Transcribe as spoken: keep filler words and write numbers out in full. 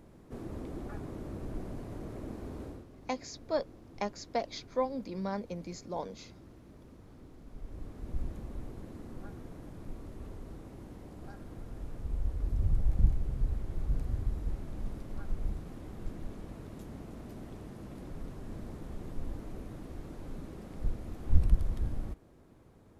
Experts expect strong demand in this launch.